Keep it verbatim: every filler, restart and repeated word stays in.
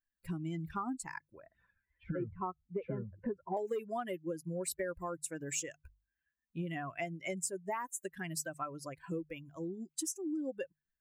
come in contact with. True. They talk because all they wanted was more spare parts for their ship, you know, and, and so that's the kind of stuff I was like hoping a, just a little bit